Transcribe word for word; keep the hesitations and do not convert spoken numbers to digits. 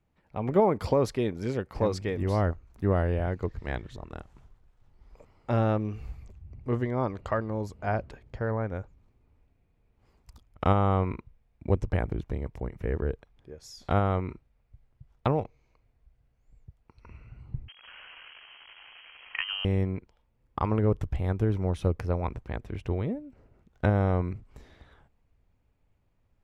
I'm going close games. These are close um, games. You are. You are, yeah. I'll go Commanders on that. Um, moving on. Cardinals at Carolina. Um, with the Panthers being a point favorite. Yes. Um, I don't... And I'm going to go with the Panthers more so because I want the Panthers to win. Um,